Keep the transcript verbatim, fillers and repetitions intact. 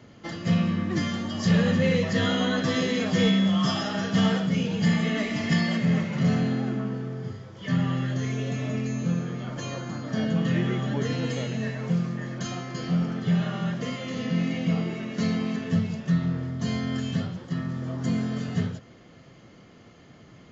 चले जाने के बाद आती है